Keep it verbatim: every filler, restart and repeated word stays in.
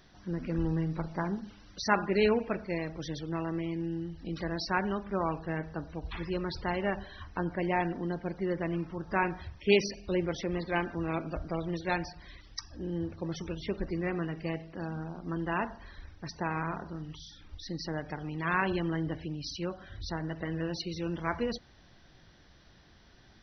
en aquest moment. Per tant, sap greu perquè doncs, és un element interessant, no? Però el que tampoc podíem estar era encallant una partida tan important, que és la inversió més gran, una de les més grans com a subvenció que tindrem en aquest eh, mandat, està doncs, sense determinar i amb la indefinició. S'han de prendre decisions ràpides.